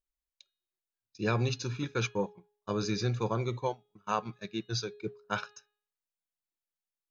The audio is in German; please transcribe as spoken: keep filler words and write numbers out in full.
Sie haben nicht zu viel versprochen, aber Sie sind vorangekommen und haben Ergebnisse gebracht.